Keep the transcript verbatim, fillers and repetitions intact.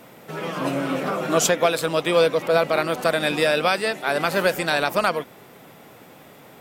No sé cuál es el motivo de Cospedal para no estar en el Día del Valle. Además es vecina de la zona porque